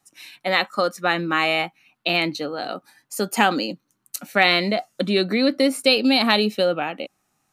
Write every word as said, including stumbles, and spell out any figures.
and that quote's by Maya Angelou. So tell me, friend, do you agree with this statement? How do you feel about it?